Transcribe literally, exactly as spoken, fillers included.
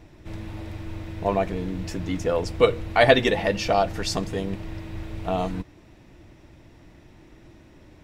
well, I'm not getting into the details, but I had to get a headshot for something. Um,